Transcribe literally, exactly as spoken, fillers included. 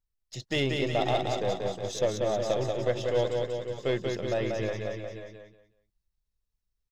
just being in that atmosphere was, was so nice. All the restaurants, the food was amazing.